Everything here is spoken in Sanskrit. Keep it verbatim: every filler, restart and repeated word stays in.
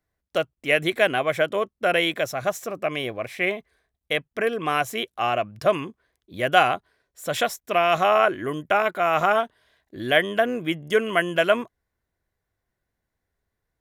सप्तत्यधिकनवशतोत्तरैकसहस्रतमे वर्षे एप्रिल् मासि आरब्धं, यदा सशस्त्राः लुण्टाकाः लण्डन् विद्युन्मण्डलम्